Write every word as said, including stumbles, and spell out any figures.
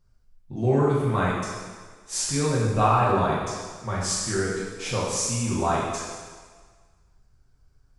Lord of might, still in thy light my spirit shall see light.